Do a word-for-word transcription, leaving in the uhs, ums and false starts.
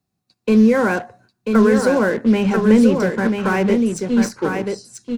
In Europe, in a Europe, resort may have many different private ski schools.